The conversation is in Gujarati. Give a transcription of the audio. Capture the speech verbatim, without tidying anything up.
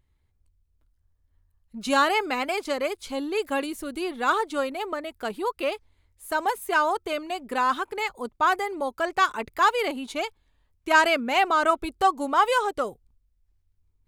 જ્યારે મેનેજરે છેલ્લી ઘડી સુધી રાહ જોઈને મને કહ્યું કે સમસ્યાઓ તેમને ગ્રાહકને ઉત્પાદન મોકલતા અટકાવી રહી છે, ત્યારે મેં મારો પિત્તો ગુમાવ્યો હતો.